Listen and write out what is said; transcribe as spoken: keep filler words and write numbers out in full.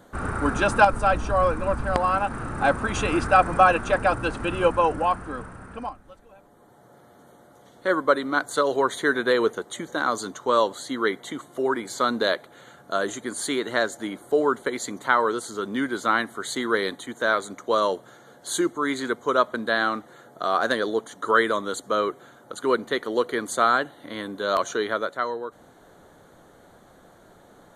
We're just outside Charlotte, North Carolina. I appreciate you stopping by to check out this video boat walkthrough. Come on, let's go have a... Hey everybody, Matt Selhorst here today with a two thousand twelve Sea Ray two forty Sundeck. Uh, as you can see, it has the forward-facing tower. This is a new design for Sea Ray in two thousand twelve. Super easy to put up and down. Uh, I think it looks great on this boat. Let's go ahead and take a look inside, and uh, I'll show you how that tower works.